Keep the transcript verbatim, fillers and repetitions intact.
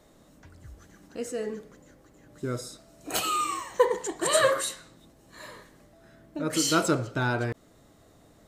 Listen. Yes. that's, a, that's a bad idea.